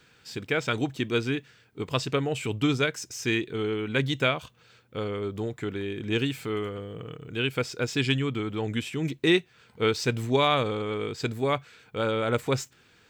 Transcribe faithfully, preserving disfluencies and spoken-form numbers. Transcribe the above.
C'est le cas, c'est un groupe qui est basé euh, principalement sur deux axes, c'est euh, la guitare, euh, donc les, les riffs, euh, les riffs as, assez géniaux de, de Angus Young, et euh, cette voix, euh, cette voix euh, à la fois